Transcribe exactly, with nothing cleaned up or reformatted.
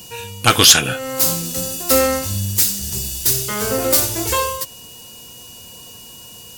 Paco Sala.